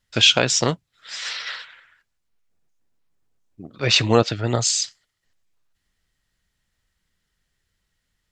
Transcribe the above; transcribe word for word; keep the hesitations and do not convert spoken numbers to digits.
Das ist scheiße. Welche Monate wären das?